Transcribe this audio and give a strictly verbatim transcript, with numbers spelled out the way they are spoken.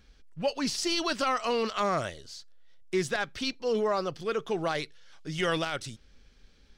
What we see with our own eyes is that people who are on the political right, you're allowed to